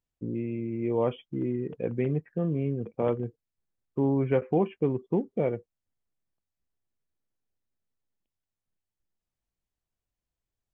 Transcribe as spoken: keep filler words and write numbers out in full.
E eu acho que é bem nesse caminho, sabe? Tu já foste pelo sul, cara?